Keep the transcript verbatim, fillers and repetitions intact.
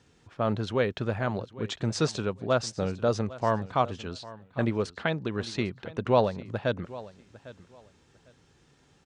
found his way to the hamlet, which consisted of less than a dozen farm cottages, and he was kindly received at the dwelling of the headman.